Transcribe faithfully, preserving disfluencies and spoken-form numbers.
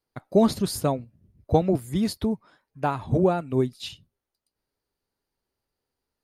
A construção, como visto da rua à noite.